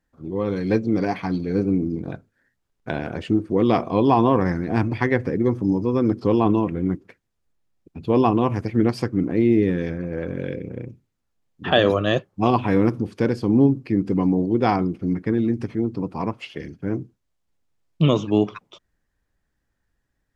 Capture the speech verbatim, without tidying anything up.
اللي هو لازم الاقي حل، لازم آه، اشوف ولا اولع نار. يعني اهم حاجه تقريبا في الموضوع ده انك تولع نار، لانك هتولع نار هتحمي نفسك من اي آه، يعني حيوانات. اه حيوانات مفترسه ممكن تبقى موجوده على في المكان اللي انت فيه وانت ما تعرفش، يعني فاهم. مظبوط.